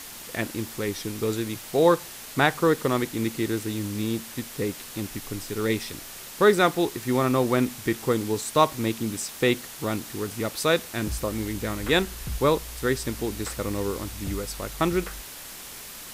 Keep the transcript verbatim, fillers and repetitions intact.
and inflation. Those are the four macroeconomic indicators that you need to take into consideration. For example, if you want to know when Bitcoin will stop making this fake run towards the upside and start moving down again, well, it's very simple. Just head on over onto the U S five hundred.